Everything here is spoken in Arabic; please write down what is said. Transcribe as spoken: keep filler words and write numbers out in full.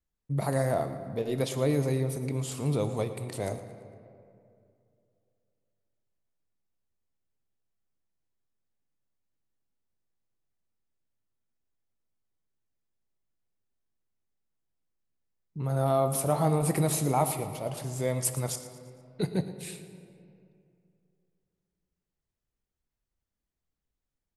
بحاجة بعيدة شوية زي مثلا جيم اوف ثرونز أو فايكنج فعلا. ما أنا بصراحة أنا ماسك نفسي بالعافية، مش عارف إزاي أمسك نفسي.